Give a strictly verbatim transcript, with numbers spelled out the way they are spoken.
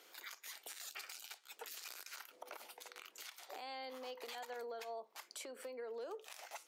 And make another little two finger loop.